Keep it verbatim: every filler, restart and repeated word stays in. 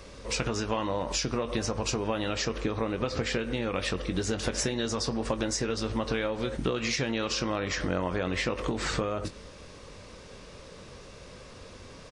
Przekazywano trzykrotnie zapotrzebowanie na środki ochrony bezpośredniej oraz środki dezynfekcyjne z zasobów Agencji Rezerw Materiałowych. Do dzisiaj nie otrzymaliśmy omawianych środków.